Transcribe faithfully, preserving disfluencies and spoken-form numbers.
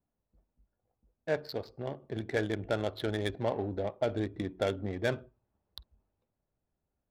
Hekk sostna l-kelliem tan-Nazzjonijiet Magħquda għad-Drittijiet tal-Bniedem.